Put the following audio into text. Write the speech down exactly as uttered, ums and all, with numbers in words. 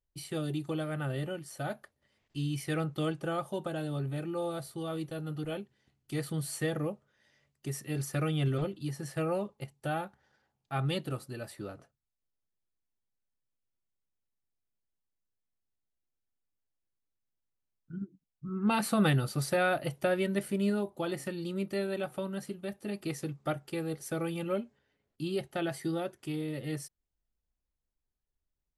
Servicio Agrícola Ganadero, el S A C, y hicieron todo el trabajo para devolverlo a su hábitat natural, que es un cerro, que es el Cerro Ñelol, y ese cerro está a metros de la ciudad. Mm, Más o menos, o sea, está bien definido cuál es el límite de la fauna silvestre, que es el Parque del Cerro Ñelol, y está la ciudad que es